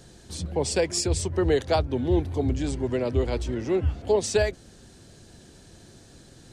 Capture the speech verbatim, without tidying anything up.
Consegue ser o supermercado do mundo, como diz o governador Ratinho Júnior, consegue